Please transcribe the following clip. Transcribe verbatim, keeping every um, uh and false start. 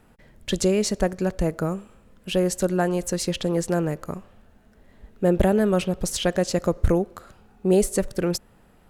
Czy dzieje się tak dlatego, że jest to dla niej coś jeszcze nieznanego? Membranę można postrzegać jako próg, miejsce, w którym